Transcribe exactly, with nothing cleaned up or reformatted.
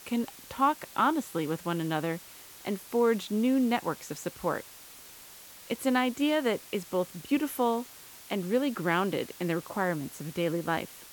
can talk honestly with one another and forge new networks of support. It's an idea that is both beautiful and really grounded in the requirements of daily life.